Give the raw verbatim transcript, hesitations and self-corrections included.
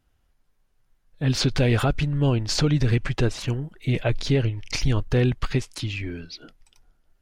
Elle se taille rapidement une solide réputation et acquiert une clientèle prestigieuse.